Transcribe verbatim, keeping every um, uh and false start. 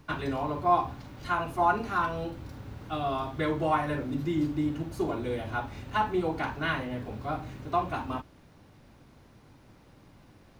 เลยเนาะแล้วก็ทางฟรอนต์ทางเบลบอยอะไรแบบนี้ดีดีทุกส่วนเลยครับถ้ามีโอกาสหน้ายังไงผมก็จะต้องกลับมา